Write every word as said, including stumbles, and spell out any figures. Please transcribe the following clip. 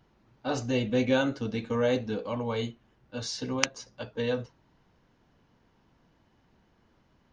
As they began to decorate the hallway, a silhouette appeared.